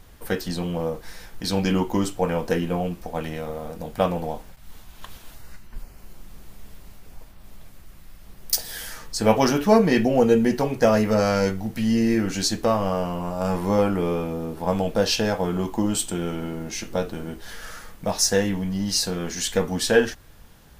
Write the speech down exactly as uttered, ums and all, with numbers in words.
En fait, ils ont, euh, ils ont des low cost pour aller en Thaïlande, pour aller euh, dans plein d'endroits. C'est pas proche de toi, mais bon, en admettant que tu arrives à goupiller, je sais pas, un, un vol euh, vraiment pas cher, low cost, euh, je sais pas, de Marseille ou Nice euh, jusqu'à Bruxelles,